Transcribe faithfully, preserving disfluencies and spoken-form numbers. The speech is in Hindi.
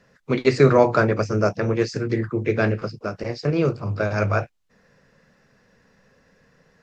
मुझे सिर्फ रॉक गाने पसंद आते हैं, मुझे सिर्फ दिल टूटे गाने पसंद आते हैं, ऐसा नहीं होता होता है हर बार।